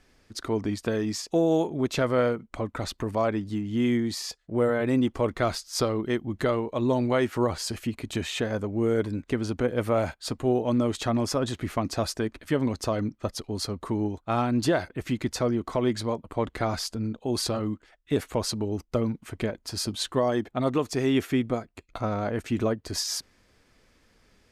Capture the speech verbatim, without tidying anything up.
it's called these days, or whichever podcast provider you use. We're an indie podcast, so it would go a long way for us if you could just share the word and give us a bit of a support on those channels. That would just be fantastic. If you haven't got time, that's also cool. And yeah, if you could tell your colleagues about the podcast, and also, if possible, don't forget to subscribe. And I'd love to hear your feedback uh, if you'd like to